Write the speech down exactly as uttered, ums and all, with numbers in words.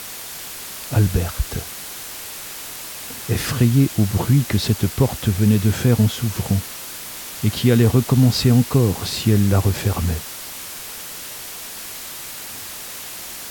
Alberte, effrayée au bruit que cette porte venait de faire en s'ouvrant, et qui allait recommencer encore si elle la refermait.